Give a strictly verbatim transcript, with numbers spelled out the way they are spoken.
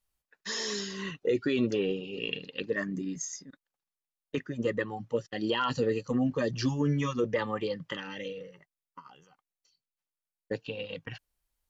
E quindi è grandissimo. E quindi abbiamo un po' tagliato perché comunque a giugno dobbiamo rientrare a casa. Perché per